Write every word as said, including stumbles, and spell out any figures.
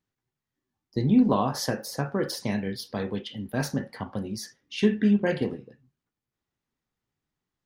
The new law set separate standards by which investment companies should be regulated.